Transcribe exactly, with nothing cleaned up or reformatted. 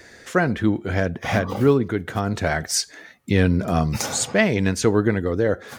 friend who had had really good contacts in um, Spain, and so we're going to go there.